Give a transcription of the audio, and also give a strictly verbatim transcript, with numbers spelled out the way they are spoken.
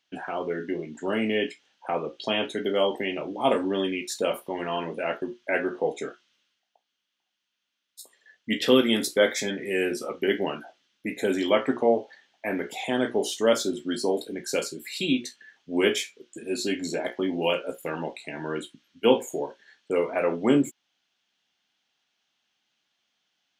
and how they're doing drainage, how the plants are developing. A lot of really neat stuff going on with agri agriculture. Utility inspection is a big one because electrical and mechanical stresses result in excessive heat, which is exactly what a thermal camera is built for. So at a wind